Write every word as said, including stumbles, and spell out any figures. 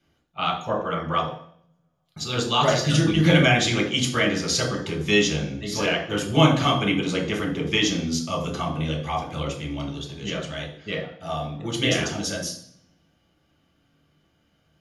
uh, corporate umbrella. So there's lots right, of because you're, you're kind of managing like each brand is a separate division. Exactly. So like there's one company, but there's like different divisions of the company, like profit pillars being one of those divisions, yeah. right? Yeah. Um, which makes yeah. a ton of sense.